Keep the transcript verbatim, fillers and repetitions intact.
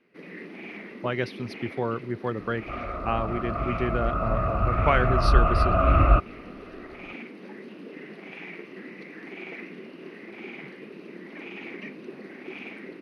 Well, I guess since before before the break, uh, we did we did uh, uh, acquire his services.